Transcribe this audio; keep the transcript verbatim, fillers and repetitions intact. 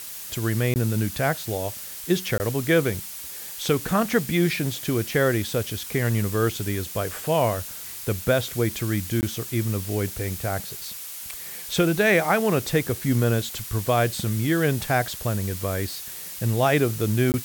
to remain in the new tax law is charitable giving. So contributions to a charity such as Cairn University is by far the best way to reduce or even avoid paying taxes. So today I want to take a few minutes to provide some year-end tax planning advice in light of the new